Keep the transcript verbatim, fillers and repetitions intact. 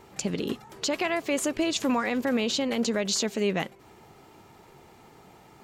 activity. Check out our Facebook page for more information and to register for the event.